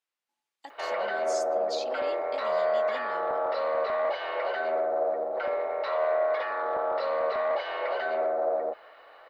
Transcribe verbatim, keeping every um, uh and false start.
Ad texdem s tencirin ad yili d ilem.